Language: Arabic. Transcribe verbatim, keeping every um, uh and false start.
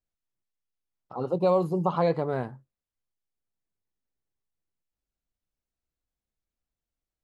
على فكره برضه تنفع حاجه كمان.